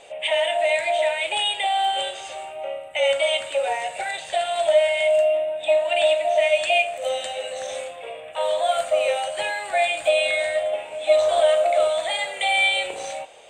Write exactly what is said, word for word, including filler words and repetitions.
Had a very shiny nose, and if you ever saw it, you would even say it glows. All of the other reindeer used to laugh and call him names,